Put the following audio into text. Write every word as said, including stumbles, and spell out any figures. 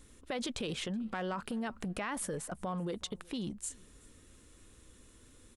vegetation by locking up the gases upon which it feeds.